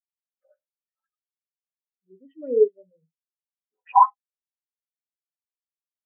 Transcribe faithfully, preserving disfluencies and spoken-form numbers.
Видишь моей жены?